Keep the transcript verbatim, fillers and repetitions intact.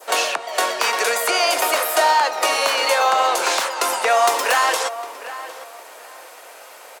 И друзей всех соберешь. С днем рождения!